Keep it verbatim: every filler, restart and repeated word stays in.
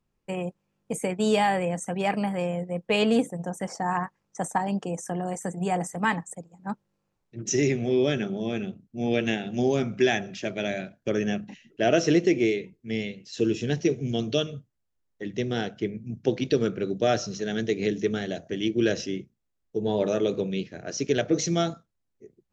eh, ese día de ese viernes de, de pelis, entonces ya, ya saben que solo ese día a la semana sería, ¿no? Sí, muy bueno, muy bueno, muy buena, muy buen plan ya para coordinar. La verdad, Celeste, que me solucionaste un montón el tema que un poquito me preocupaba, sinceramente, que es el tema de las películas y cómo abordarlo con mi hija. Así que la próxima